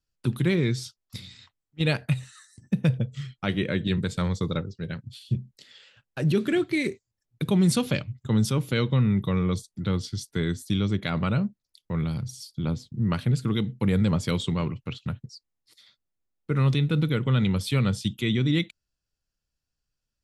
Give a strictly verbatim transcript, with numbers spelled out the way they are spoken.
¿Tú crees? Mira, aquí, aquí empezamos otra vez, mira. Yo creo que comenzó feo, comenzó feo con, con los, los este, estilos de cámara, con las, las imágenes, creo que ponían demasiado zoom a los personajes, pero no tiene tanto que ver con la animación, así que yo diría que